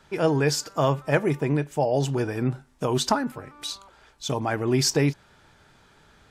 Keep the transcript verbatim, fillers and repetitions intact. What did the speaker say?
a list of everything that falls within those timeframes. So my release date,